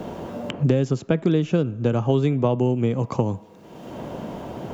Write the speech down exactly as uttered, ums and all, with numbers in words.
There is speculation that a housing bubble may occur.